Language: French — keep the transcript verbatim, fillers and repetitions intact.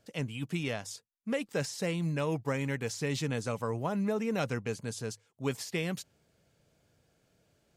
and U P S. Make the same no-brainer decision as over one million other businesses with Stamps.